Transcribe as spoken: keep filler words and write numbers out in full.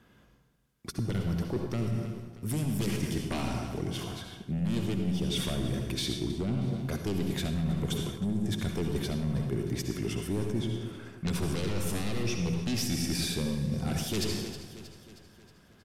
Στην πραγματικότητα δεν δέχτηκε πάρα πολλές φάσεις. Ναι, δεν είχε ασφάλεια και σιγουριά, κατέβηκε ξανά να μπει στο παιχνίδι της, κατέβηκε ξανά να υπηρετήσει τη φιλοσοφία της, με φοβερό θάρρος, με πίστη στις ε, αρχές